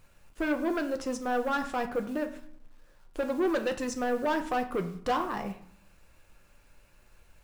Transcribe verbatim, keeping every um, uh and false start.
For a woman that is my wife I could live. For the woman that is my wife I could die.